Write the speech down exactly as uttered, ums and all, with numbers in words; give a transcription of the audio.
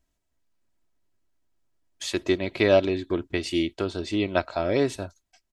Usted tiene que darles golpecitos así en la cabeza